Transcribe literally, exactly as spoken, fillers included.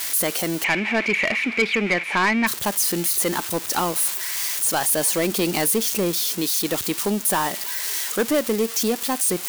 erkennen kann, hört die Veröffentlichung der Zahlen nach Platz fünfzehn abrupt auf. Zwar ist das Ranking ersichtlich, nicht jedoch die Punktzahl. Ripple belegt hier Platz